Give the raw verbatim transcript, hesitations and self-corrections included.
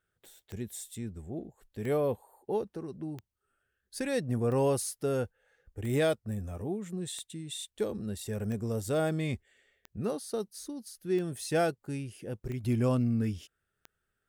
тридцати двух, трех от роду, среднего роста, приятной наружности, с темно-серыми глазами, но с отсутствием всякой определенной